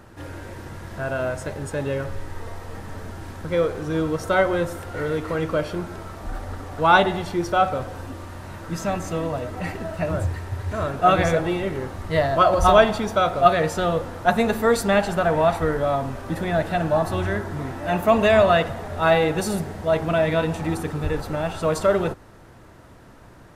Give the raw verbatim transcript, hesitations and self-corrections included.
at uh, in San Diego. Okay, Zoo, we'll start with a really corny question. Why did you choose Falco? You sound so like tense. No, I'm okay. just being interviewed. Yeah. Why, so um, why did you choose Falco? Okay, so I think the first matches that I watched were um, between like Ken and Bomb Soldier, mm-hmm. and from there, like I this is like when I got introduced to competitive Smash. So I started with